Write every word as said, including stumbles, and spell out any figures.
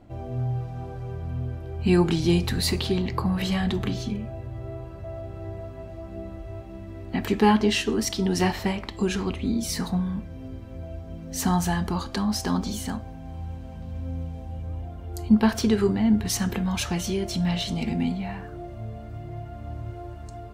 et oublier tout ce qu'il convient d'oublier. La plupart des choses qui nous affectent aujourd'hui seront sans importance dans dix ans. Une partie de vous-même peut simplement choisir d'imaginer le meilleur.